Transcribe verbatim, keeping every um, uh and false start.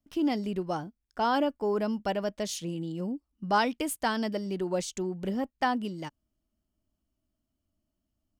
ಇಲಖಿನಲ್ಲಿರುವ Karakoram ಪರ್ವತಶ್ರೇಣಿಯು ಬಾಲ್ಟಿಸ್ತಾನದಲ್ಲಿರುವಷ್ಟು ಬೃಹತ್ತಾಗಿಲ್ಲ.